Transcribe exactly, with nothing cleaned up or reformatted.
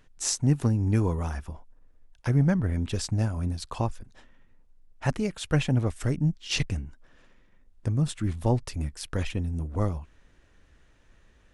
sniveling new arrival. I remember him just now in his coffin. Had the expression of a frightened chicken, the most revolting expression in the world.